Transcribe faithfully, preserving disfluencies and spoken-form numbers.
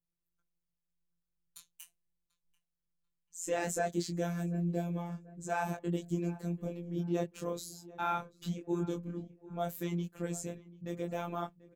Sai a sake shiga hannun dama, za a haɗu da ginin kamfanin Media Trust a P O W Mafeni Crescent daga dama.